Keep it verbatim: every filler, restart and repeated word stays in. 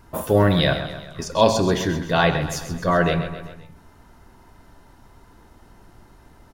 California has also issued guidance regarding